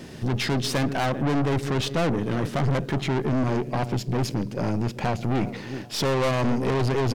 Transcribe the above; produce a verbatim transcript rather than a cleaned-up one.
the church sent out when they first started, and I found that picture in my office basement uh, this past week. So um, it was, it was